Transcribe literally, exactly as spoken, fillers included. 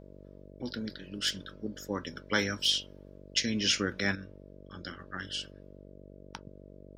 ultimately losing to Woodford in the playoffs, changes were again on the horizon.